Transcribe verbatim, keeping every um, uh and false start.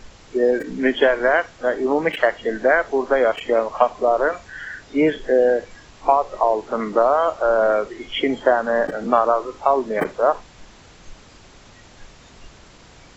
e, mücərrəd və ümumi şəkildə burada yaşayan xalqların bir e, ad altında e, kimsəni narazı salmayacaq